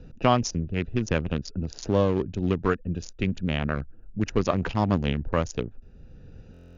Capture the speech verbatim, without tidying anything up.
Johnson gave his evidence in a slow, deliberate, and distinct manner, which was uncommonly impressive.